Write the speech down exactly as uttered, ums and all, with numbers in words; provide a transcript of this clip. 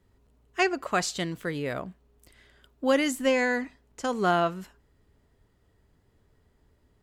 I have a question for you. What is there to love?